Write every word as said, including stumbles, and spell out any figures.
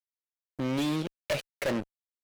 nie erkennen